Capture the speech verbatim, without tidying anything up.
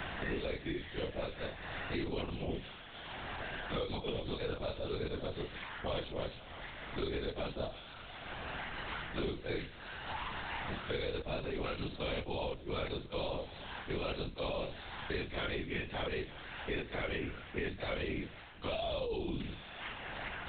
It's like this, your pasta. He won't move. Look, look, look, look at the pasta, look at the pasta. Watch, watch. Look at the pasta. Look, hey. Look at the pasta. You want to just go out. You want to just go out. You want to just go out. It's coming, it's coming. It's coming, it's coming. Go!